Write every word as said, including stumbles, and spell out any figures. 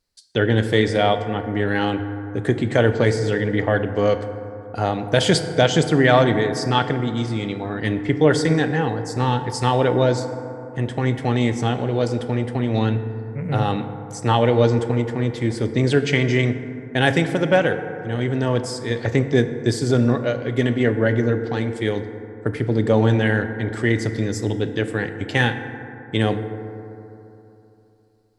they're going to phase out. They're not going to be around. The cookie cutter places are going to be hard to book. Um, that's just that's just the reality of it. It's not going to be easy anymore, and people are seeing that now. It's not it's not what it was in twenty twenty. It's not what it was in twenty twenty-one. Mm-hmm. Um, it's not what it was in twenty twenty-two. So things are changing, and I think for the better. You know, even though it's, it, I think that this is a, a going to be a regular playing field for people to go in there and create something that's a little bit different. You can't, you know.